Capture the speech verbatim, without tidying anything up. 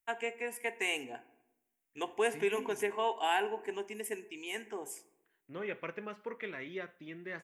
¿A qué crees que tenga? No puedes pedirle un Sí. consejo a algo que no tiene sentimientos. No, y aparte más porque la I A tiende a